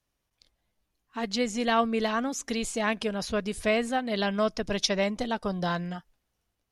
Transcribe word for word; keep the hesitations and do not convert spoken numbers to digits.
Agesilao Milano scrisse anche una sua difesa nella notte precedente la condanna.